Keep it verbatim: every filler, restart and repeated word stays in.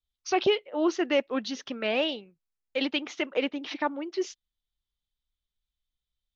Só que o C D, o Discman, ele tem que ser, ele tem que ficar muito